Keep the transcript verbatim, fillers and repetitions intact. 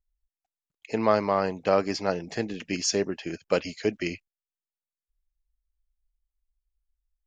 In my mind, Dog is not intended to be Sabretooth, but he could be.